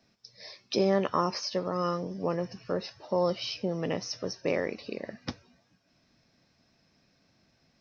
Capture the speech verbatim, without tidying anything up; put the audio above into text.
Jan Osterong, one of the first Polish humanists, was buried here.